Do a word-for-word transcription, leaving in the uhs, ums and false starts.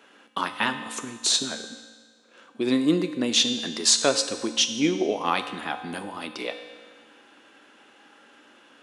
I am afraid so, with an indignation and disgust of which you or I can have no idea.